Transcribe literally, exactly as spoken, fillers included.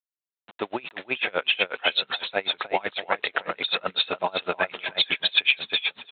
The weak, weak church presence plays a widespread ignorance and the survival of ancient superstitions.